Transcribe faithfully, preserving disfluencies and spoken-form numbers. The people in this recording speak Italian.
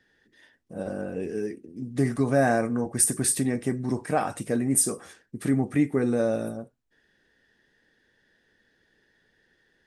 eh, del governo, queste questioni anche burocratiche. All'inizio, il primo prequel,